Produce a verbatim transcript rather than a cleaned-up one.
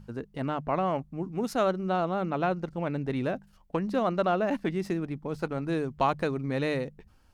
இது ஏன்னா படம் மு முழுசாக இருந்தாலும் நல்லா இருந்திருக்குமா என்னன்னு தெரியல. கொஞ்சம் வந்தனால விஜய் சேதுபதி போஸ்டர் வந்து பார்க்க உண்மையிலே